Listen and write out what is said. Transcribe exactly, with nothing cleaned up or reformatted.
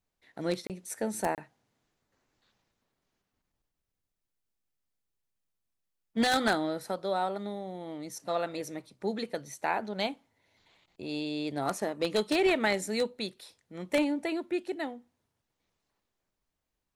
À noite tem que descansar. Não, não, eu só dou aula no, em escola mesmo aqui, pública do estado, né? E, nossa, bem que eu queria, mas e o pique? Não tem, não tem o pique, não.